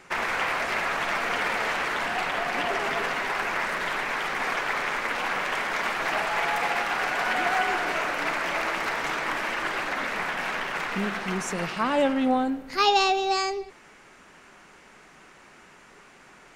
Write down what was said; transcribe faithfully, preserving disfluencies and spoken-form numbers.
You, you say hi, everyone. Hi, everyone.